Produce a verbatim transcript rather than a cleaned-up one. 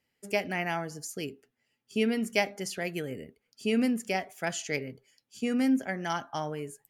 get nine hours of sleep. Humans get dysregulated. Humans get frustrated. Humans are not always